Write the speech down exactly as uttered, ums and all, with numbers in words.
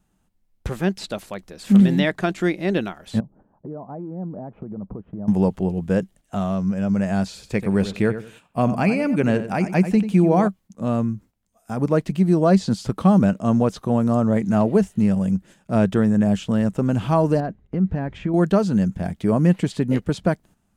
prevent stuff like this from mm-hmm. in their country and in ours. Yeah. You know, I am actually going to push the envelope a little bit, um, and I'm going to ask, take, take a risk, risk here. here. Um, um, I, I am going to, I, I, I think you are, um, I would like to give you a license to comment on what's going on right now with kneeling uh, during the national anthem and how that impacts you or doesn't impact you. I'm interested in your perspective.